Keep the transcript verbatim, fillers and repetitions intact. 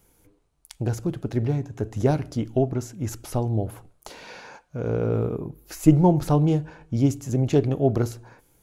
Господь употребляет этот яркий образ из псалмов. В седьмом псалме есть замечательный образ